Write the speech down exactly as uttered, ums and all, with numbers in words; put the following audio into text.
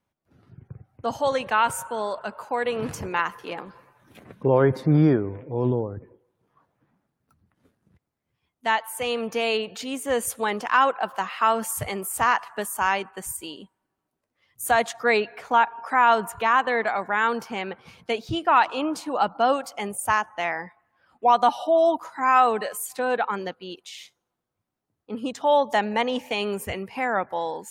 The Holy Gospel according to Matthew. Glory to you, O Lord. That same day, Jesus went out of the house and sat beside the sea. Such great cl- crowds gathered around him that he got into a boat and sat there, while the whole crowd stood on the beach. And he told them many things in parables,